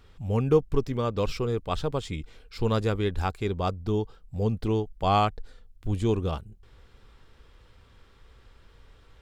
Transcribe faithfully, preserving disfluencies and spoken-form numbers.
মণ্ডপ প্রতিমা দর্শনের পাশাপাশি শোনা যাবে ঢাকের বাদ্য, মন্ত্র, পাঠ, পুজোর গান।